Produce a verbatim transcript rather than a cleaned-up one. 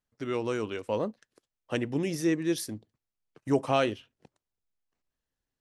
bir olay oluyor falan. Hani bunu izleyebilirsin. Yok hayır.